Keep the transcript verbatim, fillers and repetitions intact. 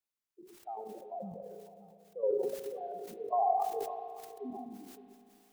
sound of thunder. So, uh,